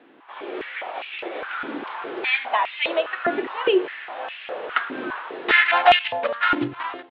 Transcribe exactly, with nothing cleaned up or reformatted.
And that's how you make the perfect smoothie.